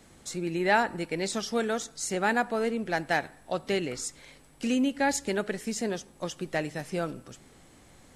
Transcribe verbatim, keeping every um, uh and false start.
posibilidad de que en esos suelos se van a poder implantar hoteles, clínicas que no precisen hospitalización, pues,